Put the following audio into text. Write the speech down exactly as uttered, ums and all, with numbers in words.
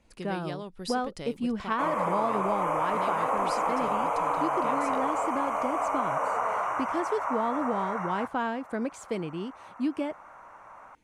It's going to be yellow precipitate. Well, if you had wall-to-wall Wi-Fi for Xfinity, you could worry less about dead spots. Because with wall-to-wall Wi-Fi from Xfinity, you get